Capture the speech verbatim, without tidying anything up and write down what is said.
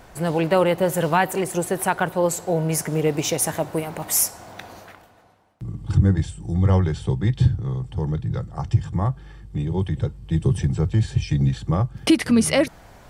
ზნებული და ორი ათას რვა წლის რუსეთ-საქართველოს ომის გმირების შესახებ გვიამბობს. ხმების უმრავლესობით თორმეტიდან ათი ხმა მიიღო ტიტო ცინცაძის შინისმა. თითქმის ერთ